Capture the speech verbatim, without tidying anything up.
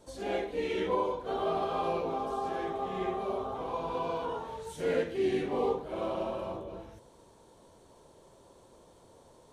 Se equivocaba, se equivocaba, se equivocaba.